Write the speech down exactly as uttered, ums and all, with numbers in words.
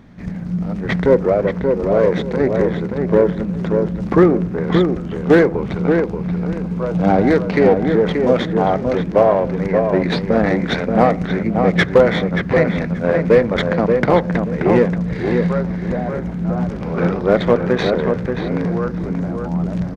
Understood right up to the last stage that the President approved this, was agreeable to it. Now, your kid just must not involve me in these things and not even express an opinion. Uh, they must come talk to me. Yeah. Well, that's what they said.